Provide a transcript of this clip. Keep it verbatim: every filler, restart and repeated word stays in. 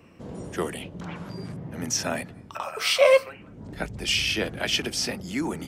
Jordi, I'm inside. Oh, shit! Cut the shit. I should have sent you an